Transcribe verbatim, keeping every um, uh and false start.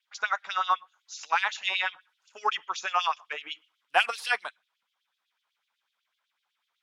dot com slash ham, forty percent off, baby. Now to the segment.